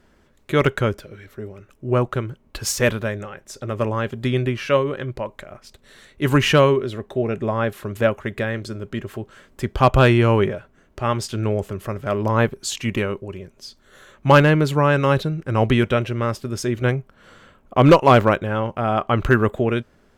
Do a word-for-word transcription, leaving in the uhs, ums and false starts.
Kia ora koutou, everyone. Welcome to Saturday Nights, another live D and D show and podcast. Every show is recorded live from Valkyrie Games in the beautiful Te Papaioia, Palmerston North, in front of our live studio audience. My name is Ryan Knighton, and I'll be your Dungeon Master this evening. I'm not live right now, uh, I'm pre-recorded.